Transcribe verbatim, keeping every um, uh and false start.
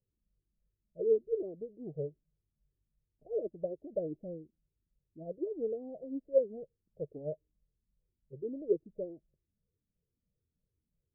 ɛyɛ obi na abɛdu hɔ carrot baako da nkyɛn na adeɛ nyinaa ahosuo yɛ kɔkɔɔ ebinom yɛ fitaa